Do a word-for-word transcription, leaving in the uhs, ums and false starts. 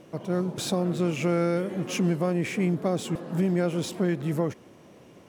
Sądzę, że utrzymywanie się impasu w wymiarze sprawiedliwości